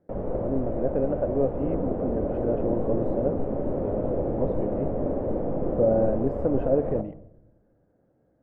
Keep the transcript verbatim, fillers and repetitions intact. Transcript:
المجالات اللي انا حاببها فيه ممكن ميبقاش لها شغل خالص هنا في مصر يعني، فلسه مش عارف يعني